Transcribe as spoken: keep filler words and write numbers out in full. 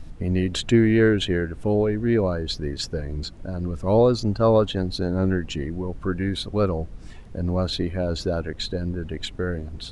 He needs two years here to fully realize these things, and with all his intelligence and energy will produce little unless he has that extended experience.